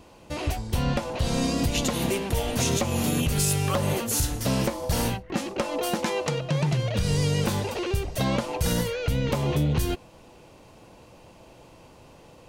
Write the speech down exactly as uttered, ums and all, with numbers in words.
ešte vypouštím z plec.